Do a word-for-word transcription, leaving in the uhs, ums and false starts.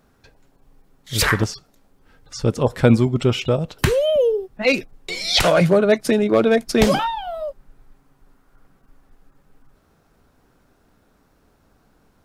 Okay, das, das war jetzt auch kein so guter Start. Hey! Oh, ich wollte wegziehen, ich wollte wegziehen.